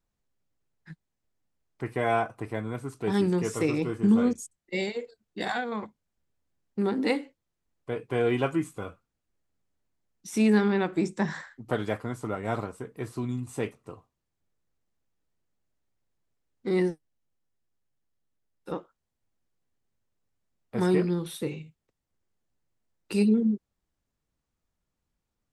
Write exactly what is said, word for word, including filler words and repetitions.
Te queda, te quedan unas Ay, especies. no ¿Qué otras sé, especies no hay? sé, ya, ¿mandé? Te, te doy la pista, Sí, dame la pista. pero ya con esto lo agarras, ¿eh? Es un insecto. Esto, ¿Es ay, qué? no sé. ¿Qué?